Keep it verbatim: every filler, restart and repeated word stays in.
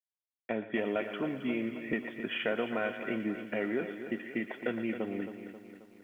As the electron beam hits the shadow mask in these areas, it hits unevenly.